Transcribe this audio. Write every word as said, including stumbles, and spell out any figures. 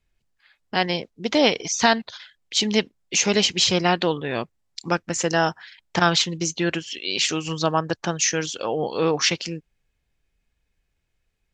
Yani bir de sen şimdi şöyle bir şeyler de oluyor. Bak mesela tamam şimdi biz diyoruz işte uzun zamandır tanışıyoruz o, o, o şekilde